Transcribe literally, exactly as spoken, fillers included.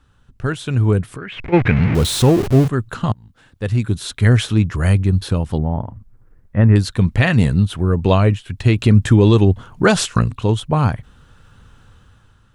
The person who had first spoken was so overcome that he could scarcely drag himself along, and his companions were obliged to take him to a little restaurant close by.